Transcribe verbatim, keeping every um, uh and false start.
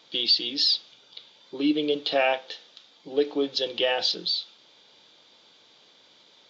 feces, leaving intact liquids and gases.